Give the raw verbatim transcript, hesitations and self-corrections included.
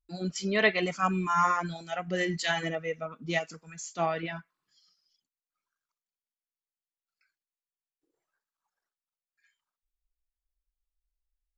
un signore che le fa a mano, una roba del genere aveva dietro come storia.